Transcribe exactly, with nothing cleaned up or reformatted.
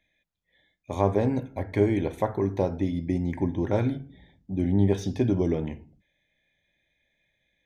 Ravenne accueille la Facoltà dei Beni Culturali de l'Université de Bologne.